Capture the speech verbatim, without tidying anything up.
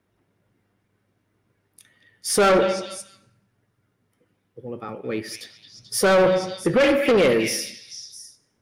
So, all about waste. So the great thing is,